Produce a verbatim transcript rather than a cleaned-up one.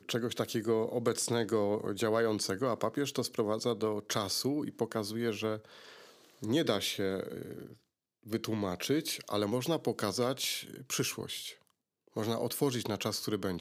czegoś takiego obecnego, działającego, a papież to sprowadza do czasu i pokazuje, że nie da się wytłumaczyć, ale można pokazać przyszłość. Można otworzyć na czas, który będzie.